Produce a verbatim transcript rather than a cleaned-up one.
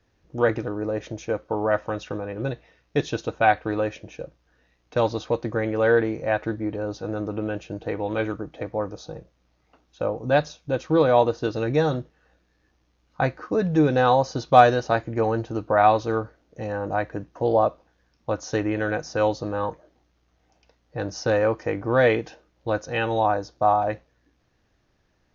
regular relationship or reference from many to many. It's just a fact relationship. It tells us what the granularity attribute is, and then the dimension table and measure group table are the same. So that's that's really all this is. And again, I could do analysis by this. I could go into the browser and I could pull up, let's say, the internet sales amount and say, okay, great, let's analyze by